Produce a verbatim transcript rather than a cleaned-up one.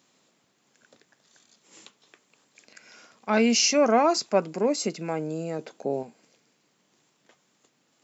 а еще раз подбросить монетку